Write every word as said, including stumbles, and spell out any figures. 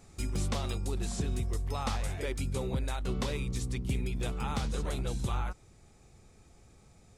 He responded with a silly reply. Baby going out the way just to give me the eye. There ain't no lie.